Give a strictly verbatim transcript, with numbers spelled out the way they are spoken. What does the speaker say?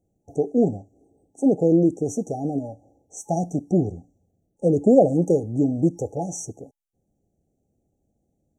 uno. Sono quelli che si chiamano stati puri. È l'equivalente di un bit classico.